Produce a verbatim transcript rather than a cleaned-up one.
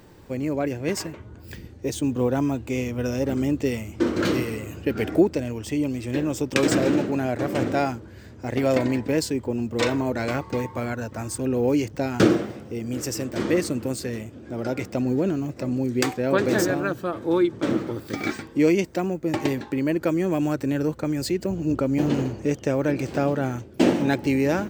He venido varias veces. Es un programa que verdaderamente eh, repercute en el bolsillo del misionero. Nosotros hoy sabemos que una garrafa está arriba de dos mil pesos y con un programa Ahora puedes pagar tan solo hoy está eh, mil sesenta pesos. Entonces la verdad que está muy bueno, ¿no? Está muy bien creado. ¿Cuántas garrafas hoy para ustedes? Y hoy estamos, eh, primer camión, vamos a tener dos camioncitos. Un camión este ahora, el que está ahora en actividad.